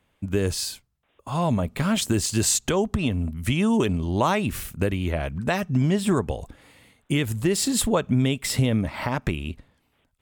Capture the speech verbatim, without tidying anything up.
this, oh my gosh, this dystopian view in life that he had, that miserable. If this is what makes him happy,